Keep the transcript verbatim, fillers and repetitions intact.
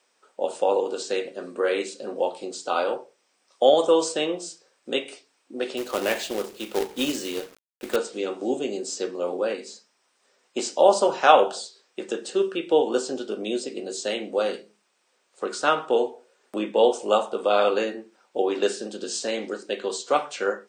or follow the same embrace and walking style. All those things make making connection with people easier because we are moving in similar ways. It also helps if the two people listen to the music in the same way. For example, we both love the violin, or we listen to the same rhythmical structure,